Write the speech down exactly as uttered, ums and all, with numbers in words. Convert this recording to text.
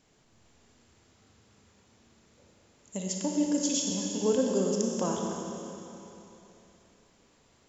республика чечня город грозный парк